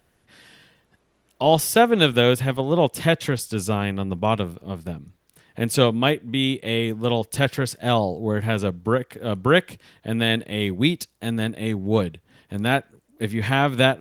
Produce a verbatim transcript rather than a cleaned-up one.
All seven of those have a little Tetris design on the bottom of them. And so it might be a little Tetris L where it has a brick, a brick, and then a wheat, and then a wood. And that, if you have that